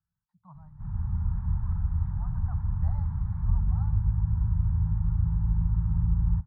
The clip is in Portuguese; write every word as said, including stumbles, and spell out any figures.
se tornar inerte.